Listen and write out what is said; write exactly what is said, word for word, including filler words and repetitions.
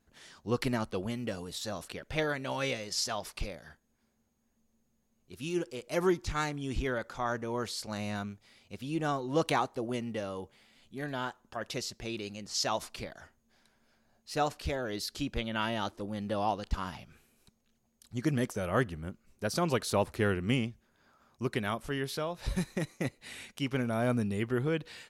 Looking out the window is self-care. Paranoia is self-care. If you every time you hear a car door slam, if you don't look out the window, you're not participating in self-care. Self-care is keeping an eye out the window all the time. You can make that argument. That sounds like self-care to me. Looking out for yourself, keeping an eye on the neighborhood.